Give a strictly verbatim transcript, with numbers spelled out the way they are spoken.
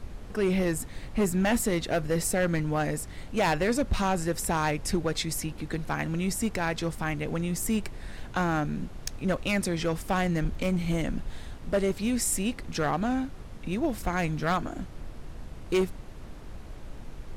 his his message of this sermon was, yeah, there's a positive side to what you seek, you can find. When you seek God, you'll find it. When you seek um you know answers, you'll find them in him. But if you seek drama, you will find drama. If